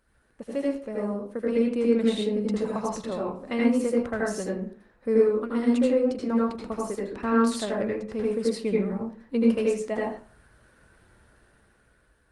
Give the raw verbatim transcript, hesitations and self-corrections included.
The fifth bill forbade the admission into the hospital of any sick person who, on entering, did not deposit a pound sterling to pay for his funeral in case of death.